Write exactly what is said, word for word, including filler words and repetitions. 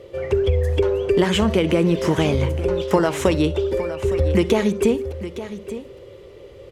L'argent qu'elles gagnaient pour elles, pour leur foyer, de carité, de carité.